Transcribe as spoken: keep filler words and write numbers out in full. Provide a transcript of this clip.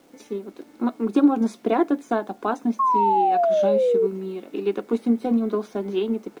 где можно спрятаться от опасности окружающего мира. Или, допустим, тебе не удался день, и ты